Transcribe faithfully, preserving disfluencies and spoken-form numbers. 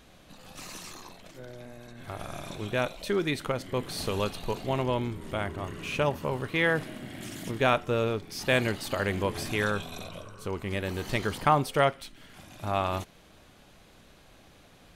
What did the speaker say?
Uh, we've got two of these quest books, so let's put one of them back on the shelf over here. We've got the standard starting books here, so we can get into Tinker's Construct. Uh,